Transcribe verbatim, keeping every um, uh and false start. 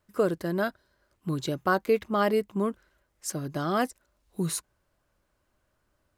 करतना म्हजें पाकीट मारीत म्हूण सदांच हुस्को